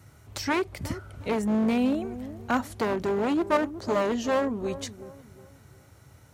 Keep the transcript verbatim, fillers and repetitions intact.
District is named after the river Pleasure, which